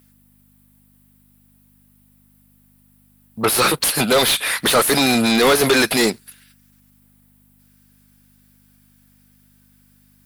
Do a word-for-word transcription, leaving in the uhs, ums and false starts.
بالظبط. لا، مش مش عارفين نوازن بين الاثنين.